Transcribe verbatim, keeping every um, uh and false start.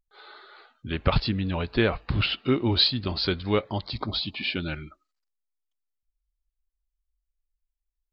Les partis minoritaires poussent eux aussi dans cette voie anticonstitutionnelle.